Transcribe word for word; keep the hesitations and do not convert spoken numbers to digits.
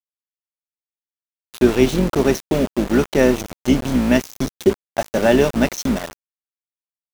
Ce régime correspond au blocage du débit massif à sa valeur maximale.